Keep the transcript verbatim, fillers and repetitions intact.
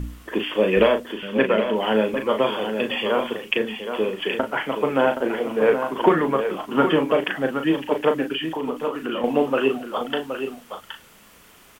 للصغيرات نبعدوا على المظاهر الانحراف اللي كانت فيها. احنا قلنا كله بما فيهم طارق احمد بدري فتربي باش يكون مطرب للعموم غير العموم غير مطلق.